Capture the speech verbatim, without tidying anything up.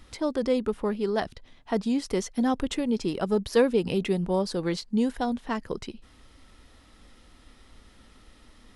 till the day before he left, had used this an opportunity of observing Adrian Borlsover's newfound faculty.